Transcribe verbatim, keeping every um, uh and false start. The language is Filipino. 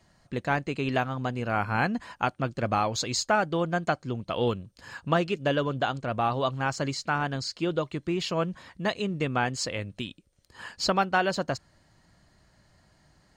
Aplikante kailangang manirahan at magtrabaho sa estado ng tatlong taon. Mahigit dalawang daang trabaho ang nasa listahan ng skilled occupation na in demand sa N T. Samantala sa tas-